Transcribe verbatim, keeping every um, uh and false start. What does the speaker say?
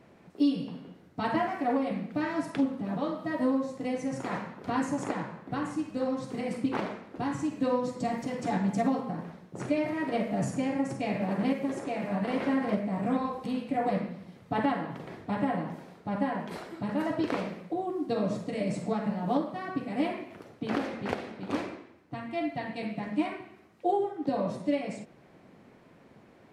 I patada creuem, pas, punta, volta, dos, tres, escap, pas, escap, bàsic, dos, tres, piquet, bàsic, dos, xa, xa, xa, mitja volta, esquerra, dreta, esquerra, esquerra, dreta, esquerra, dreta, dreta, roc i creuem, patada, patada, patada, patada, piquet, un, dos, tres, quatre, la volta, picarem, piquet, piquet, piquet, tanquem, tanquem, tanquem, un, dos, tres,